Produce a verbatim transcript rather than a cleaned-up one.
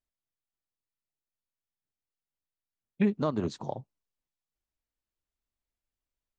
え、なんでですか？